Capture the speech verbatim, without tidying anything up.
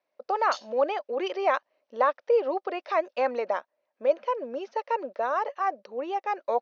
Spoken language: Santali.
ᱚᱛᱚᱱᱟᱜ ᱢᱚᱱᱮ ᱩᱨᱤᱡ ᱨᱮᱭᱟᱜ ᱞᱟᱹᱠᱛᱤ ᱨᱩᱯᱨᱮᱠᱷᱟᱧ ᱮᱢ ᱞᱮᱫᱟ, ᱢᱮᱱᱠᱷᱟᱱ ᱢᱤᱥ ᱟᱠᱟᱱ ᱜᱟᱨ ᱟᱨ ᱫᱷᱩᱲᱤ ᱟᱠᱟᱱ